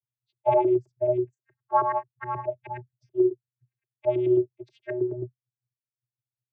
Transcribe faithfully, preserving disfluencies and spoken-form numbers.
space, space, Y I F T, A, H,